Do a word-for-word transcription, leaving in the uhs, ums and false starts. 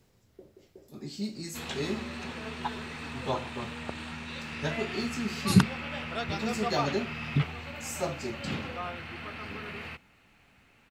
He is a doctor. দেখো এই যে হি এটা হচ্ছে আমাদের সাবজেক্ট।